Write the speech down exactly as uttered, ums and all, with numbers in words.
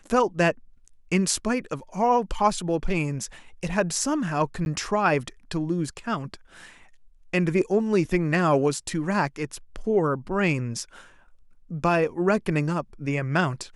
felt that, in spite of all possible pains, it had somehow contrived to lose count, and the only thing now was to rack its poor brains by reckoning up the amount